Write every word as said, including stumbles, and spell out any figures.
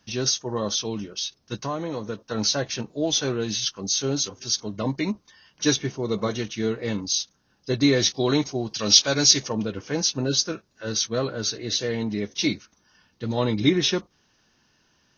just for our soldiers. The timing of that transaction also raises concerns of fiscal dumping just before the budget year ends. The D A is calling for transparency from the Defence Minister as well as the S A N D F Chief, demanding leadership